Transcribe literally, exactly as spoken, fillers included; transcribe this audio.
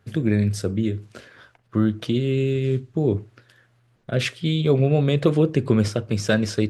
muito grande, sabia? Porque, pô, acho que em algum momento eu vou ter que começar a pensar nisso aí